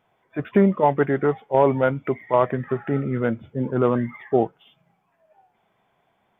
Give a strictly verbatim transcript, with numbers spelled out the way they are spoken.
Sixteen competitors, all men, took part in fifteen events in eleven sports.